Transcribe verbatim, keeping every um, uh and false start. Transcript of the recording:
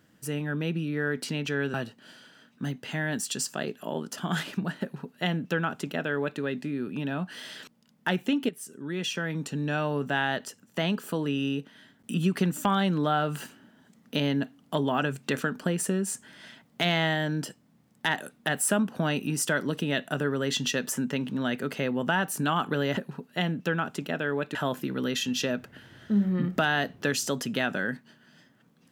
Or maybe you're a teenager that my parents just fight all the time and they're not together. What do I do? You know, I think it's reassuring to know that thankfully you can find love in a lot of different places. And at at some point you start looking at other relationships and thinking like, okay, well, that's not really, a, and they're not together. What do a healthy relationship, mm-hmm. but they're still together.